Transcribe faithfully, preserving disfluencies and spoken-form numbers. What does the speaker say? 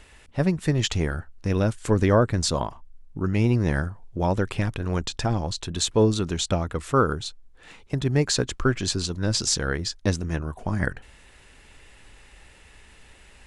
Having finished here, they left for the Arkansas, remaining there while their captain went to Taos to dispose of their stock of furs and to make such purchases of necessaries as the men required.